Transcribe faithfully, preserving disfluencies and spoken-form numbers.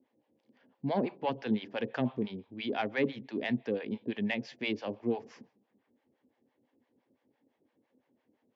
More importantly, for the company, we are ready to enter into the next phase of growth.